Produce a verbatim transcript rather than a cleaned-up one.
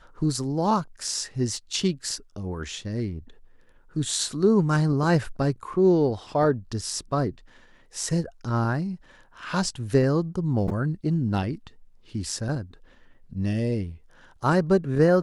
whose locks his cheeks o'ershade, who slew my life by cruel hard despite. Said I, hast veiled the morn in night? He said, Nay, I but veiled